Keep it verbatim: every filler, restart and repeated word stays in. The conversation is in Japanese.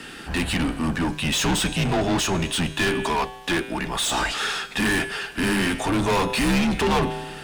できる病気、小石脳胞症について伺っております。はい、で、えー、これが原因となる